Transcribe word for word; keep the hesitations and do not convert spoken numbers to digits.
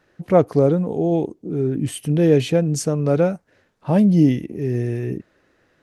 toprakların o e, üstünde yaşayan insanlara hangi